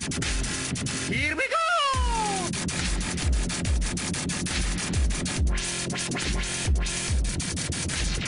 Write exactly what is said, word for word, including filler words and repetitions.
Here we go!